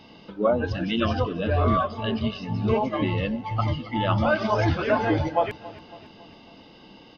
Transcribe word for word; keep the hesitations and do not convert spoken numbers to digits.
La voix est un mélange de l'influence indigène européenne, particulièrement du Brésil.